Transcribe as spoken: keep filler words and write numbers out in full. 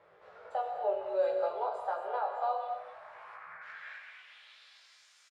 Trong hồn người có ngọn sóng nào không?